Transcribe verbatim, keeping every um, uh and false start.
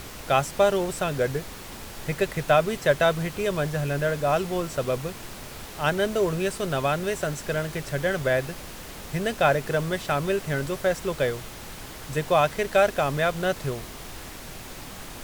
Kasparov सां गॾु हिक ख़िताबी चटाभेटीअ मंझि हलंदड़ ॻाल्हि ॿोल्हि सबबि आनंद उणिवीह सौ नवानवे संस्करण खे छॾण बैदि हिन कार्यक्रम में शामिल थियण जो फ़ैसिलो कयो, जेको आख़िरकार कामयाब न थियो।